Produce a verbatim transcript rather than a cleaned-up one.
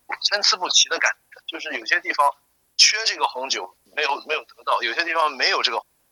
参差不齐的感觉，就是有些地方缺这个红酒没有没有得到，有些地方没有这个